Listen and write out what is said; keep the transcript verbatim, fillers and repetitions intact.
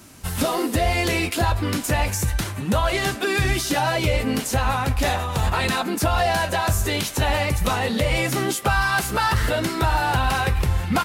Vom Daily Klappentext, neue Bücher jeden Tag. Ein Abenteuer, das dich trägt, weil Lesen Spaß machen mag.